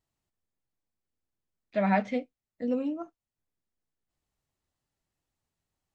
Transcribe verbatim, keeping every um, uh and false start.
¿Trabajaste el domingo?